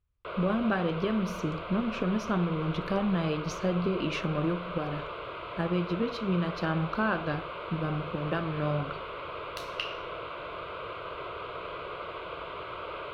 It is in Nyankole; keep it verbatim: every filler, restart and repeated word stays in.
Bwambale James n'omushomesa murungi kandi nayegyesa gye ishomo ry'okubara. Abeegi b'ekibiina kya mukaaga nibamukunda munonga.